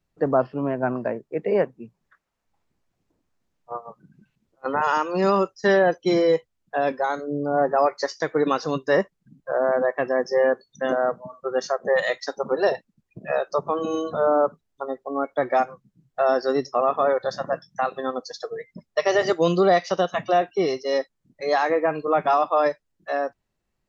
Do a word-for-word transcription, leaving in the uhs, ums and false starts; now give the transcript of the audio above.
বাথরুমে গান গাই, এটাই আর কি। আহ, না আমিও হচ্ছে আর কি আহ, গান আহ, গাওয়ার চেষ্টা করি মাঝে মধ্যে। আহ, দেখা যায় যে আহ, বন্ধুদের সাথে একসাথে হইলে আহ, তখন আহ, মানে কোনো একটা গান আহ, যদি ধরা হয় ওটার সাথে আর কি তাল মেলানোর চেষ্টা করি। দেখা যায় যে বন্ধুরা একসাথে থাকলে আর কি যে এই আগের গানগুলা গাওয়া হয়।